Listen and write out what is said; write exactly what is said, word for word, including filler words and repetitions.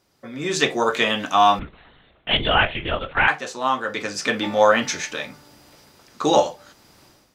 music working, um, and you'll actually be able to practice longer because it's going to be more interesting. Cool.